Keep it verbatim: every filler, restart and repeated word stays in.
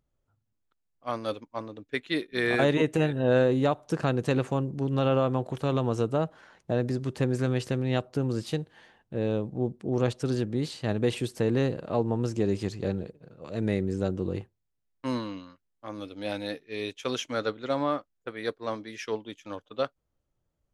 Anladım, anladım. Peki e, bu Ayrıyeten e, yaptık, hani telefon bunlara rağmen kurtarılamasa da yani biz bu temizleme işlemini yaptığımız için e, bu uğraştırıcı bir iş. Yani beş yüz T L almamız gerekir yani emeğimizden dolayı. hmm, anladım. Yani e, çalışmayabilir ama tabii yapılan bir iş olduğu için ortada.